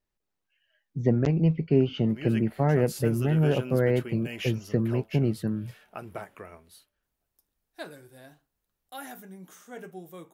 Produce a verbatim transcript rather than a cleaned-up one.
The magnification can be fired up by manually operating a zoom mechanism. And backgrounds. Hello there. I have an incredible vocal